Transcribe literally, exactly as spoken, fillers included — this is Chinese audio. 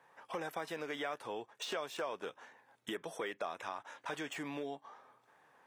后来发现那个丫头笑笑的，也不回答他，他就去摸